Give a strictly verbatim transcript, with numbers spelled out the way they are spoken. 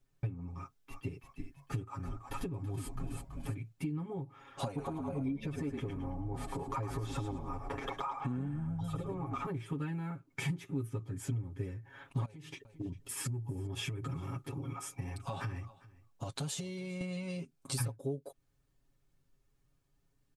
いものが出てくるかな。例えばモスクだったりっていうのも、はい、他のギリシャ正教のモスクを改装したものがあったりとか、それがまあかなり巨大な建築物だったりするので、まあ、景色がすごく面白いかなと思いますね。はい、私、実は高校、